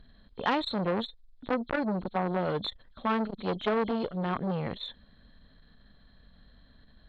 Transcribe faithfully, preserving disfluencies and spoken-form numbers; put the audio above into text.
The Icelanders, though burdened with our loads, climbed with the agility of mountaineers.